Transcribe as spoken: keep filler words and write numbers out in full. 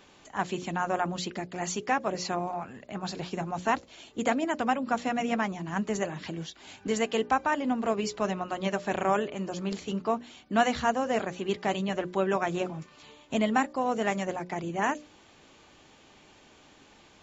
aficionado a la música clásica, por eso hemos elegido a Mozart, y también a tomar un café a media mañana, antes del Ángelus. Desde que el Papa le nombró obispo de Mondoñedo Ferrol en dos mil cinco, no ha dejado de recibir cariño del pueblo gallego. En el marco del Año de la Caridad,